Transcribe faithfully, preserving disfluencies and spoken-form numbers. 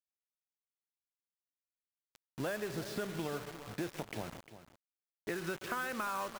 Lent is a simpler discipline. It is a time out